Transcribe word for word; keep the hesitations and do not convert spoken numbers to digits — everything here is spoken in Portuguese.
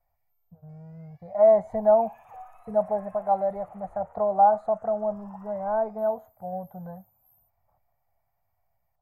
Hum, é, senão, senão, por exemplo, a galera ia começar a trollar só pra um amigo ganhar e ganhar os pontos, né?